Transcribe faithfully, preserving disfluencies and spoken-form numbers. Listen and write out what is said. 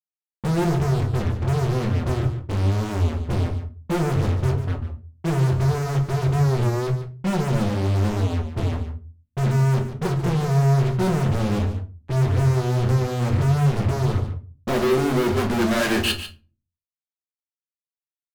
United